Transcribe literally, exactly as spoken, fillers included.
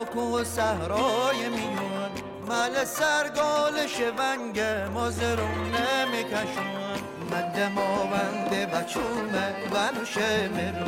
کو صحرای میون مال سرگال شونگ مازرون نمیکشون من دماوند بچومه ونوشه میرون